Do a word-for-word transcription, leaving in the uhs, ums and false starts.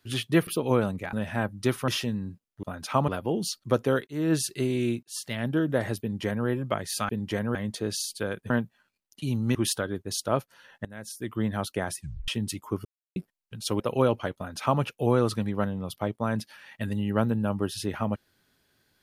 There's different oil and gas. They have different lines, how many levels, but there is a standard that has been generated by scientists, uh, different who studied this stuff, and that's the greenhouse gas emissions equivalent. And so with the oil pipelines, how much oil is going to be running in those pipelines, and then you run the numbers to see how much